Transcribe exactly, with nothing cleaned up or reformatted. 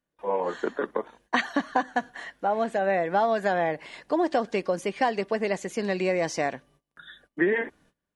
Oh, qué otra cosa. Vamos a ver, vamos a ver. ¿Cómo está usted, concejal, después de la sesión del día de ayer? Bien,